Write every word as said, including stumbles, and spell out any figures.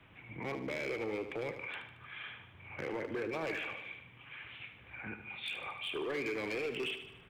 Not bad at all, point. It might be a knife. It's serrated on the edges.